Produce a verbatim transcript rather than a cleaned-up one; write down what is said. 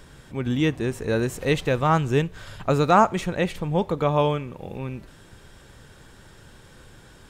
modelliert ist. Das ist echt der Wahnsinn. Also da hat mich schon echt vom Hocker gehauen und